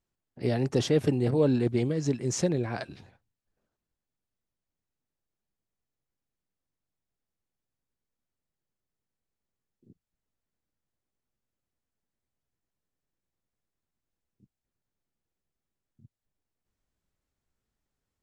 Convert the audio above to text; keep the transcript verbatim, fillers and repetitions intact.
يعني انت شايف ان هو اللي بيميز الانسان العقل؟